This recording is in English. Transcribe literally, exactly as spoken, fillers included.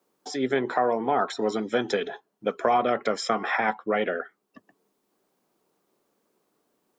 Even Karl Marx was invented, the product of some hack writer.